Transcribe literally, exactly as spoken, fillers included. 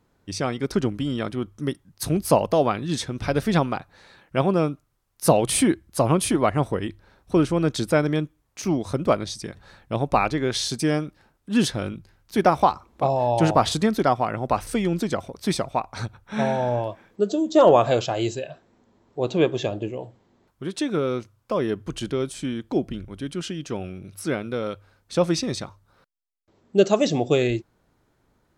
也像一个特种兵一样，就每从早到晚日程排得非常满。然后呢，早去早上去晚上回，或者说呢只在那边住很短的时间，然后把这个时间日程最大化，哦，就是把时间最大化，然后把费用最小化最小化。哦，那就这样玩还有啥意思呀？我特别不喜欢这种。我觉得这个倒也不值得去诟病，我觉得就是一种自然的消费现象。那他为什么会